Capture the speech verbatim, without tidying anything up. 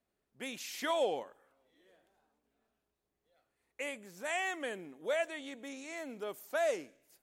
Be sure. Examine whether you be in the faith.